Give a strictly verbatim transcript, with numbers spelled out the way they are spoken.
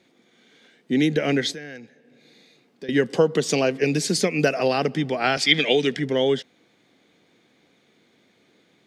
You need to understand that your purpose in life, and this is something that a lot of people ask, even older people always,